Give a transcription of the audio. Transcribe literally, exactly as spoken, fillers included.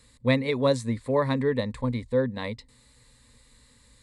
When it was the four hundred and twenty-third night,